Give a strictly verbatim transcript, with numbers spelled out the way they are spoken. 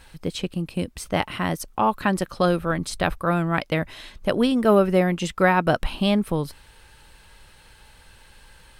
the chicken coops that has all kinds of clover and stuff growing right there that we can go over there and just grab up handfuls.